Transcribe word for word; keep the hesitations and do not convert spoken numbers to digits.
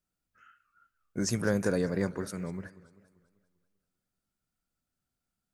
Simplemente la llamarían por su nombre.